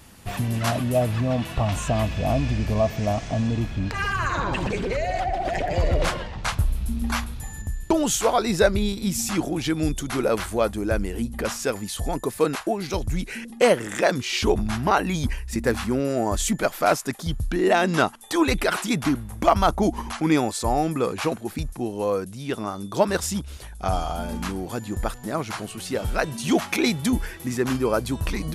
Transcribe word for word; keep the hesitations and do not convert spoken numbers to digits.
na ya avion pensant an jigi la fila Amérique. Bonsoir les amis, ici Roger Montou de la Voix de l'Amérique, service francophone. Aujourd'hui, R M Show Mali, cet avion super fast qui plane tous les quartiers de Bamako. On est ensemble, j'en profite pour euh, dire un grand merci à nos radios partenaires. Je pense aussi à Radio Clédou, les amis de Radio Clédou